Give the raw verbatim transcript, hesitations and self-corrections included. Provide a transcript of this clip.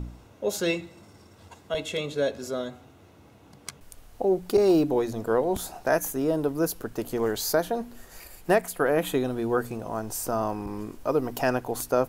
We'll see. I change that design. Okay, boys and girls, that's the end of this particular session. Next, we're actually going to be working on some other mechanical stuff,